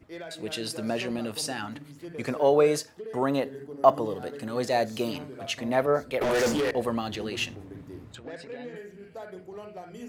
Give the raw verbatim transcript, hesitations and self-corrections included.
which is the measurement of sound, you can always bring it up a little bit. You can always add gain, but you can never get rid of overmodulation. So once again,